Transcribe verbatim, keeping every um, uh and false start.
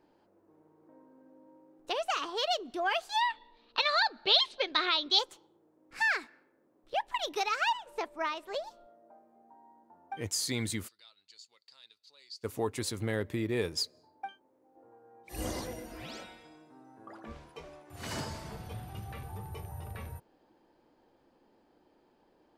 There's a hidden door here? And a whole basement behind it? Huh. You're pretty good at hiding stuff, Wriothesley. It seems you've forgotten just what kind of place the Fortress of Meropide is.